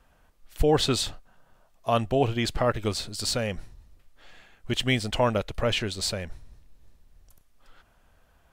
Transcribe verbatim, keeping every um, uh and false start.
forces on both of these particles is the same, which means in turn that the pressure is the same.